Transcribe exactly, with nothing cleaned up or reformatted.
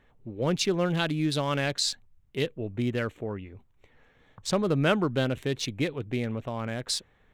Once you learn how to use OnX, it will be there for you. Some of the member benefits you get with being with OnX: